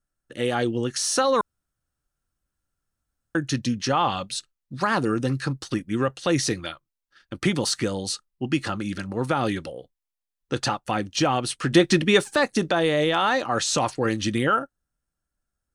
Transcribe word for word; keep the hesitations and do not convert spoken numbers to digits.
A I will accelerate to do jobs rather than completely replacing them, and people skills will become even more valuable. The top five jobs predicted to be affected by A I are software engineer,